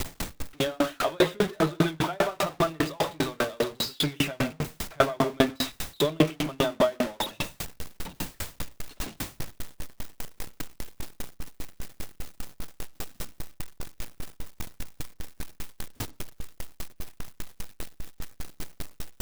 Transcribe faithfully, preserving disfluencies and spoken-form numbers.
Ja, aber ich würde, also in dem Freibad hat man jetzt auch die Sonne, also das ist für mich kein, kein Argument. Sonne kriegt man ja an beiden Orten.